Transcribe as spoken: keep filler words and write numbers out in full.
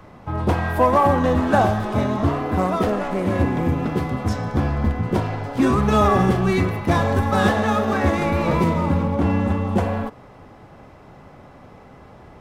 For only love can conquer hate. You know we've got to find a way.